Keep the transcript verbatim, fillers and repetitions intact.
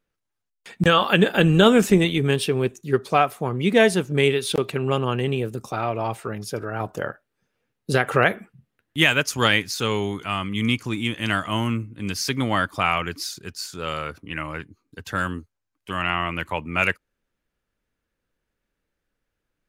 Now, an another thing that you mentioned with your platform, you guys have made it so it can run on any of the cloud offerings that are out there. Is that correct? Yeah, that's right. So um, uniquely in our own, in the SignalWire cloud, it's, it's uh, you know, a, a term thrown out on there called meta